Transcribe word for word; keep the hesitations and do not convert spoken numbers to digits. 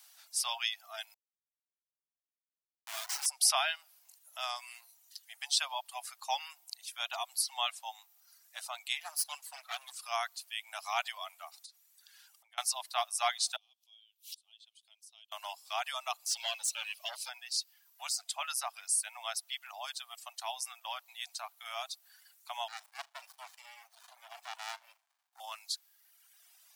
sorry, ein, es ist ein Psalm. Ähm, wie bin ich da überhaupt drauf gekommen? Ich werde ab und zu mal vom Evangeliumsrundfunk angefragt wegen einer Radioandacht. Und ganz oft da, sage ich da ab, weil eigentlich habe ich keine Zeit, auch noch Radioandachten zu machen, das ist relativ aufwendig. Obwohl es eine tolle Sache ist. Die Sendung heißt Bibel heute, wird von tausenden Leuten jeden Tag gehört. Kann man auch gucken, kann man runterladen. Und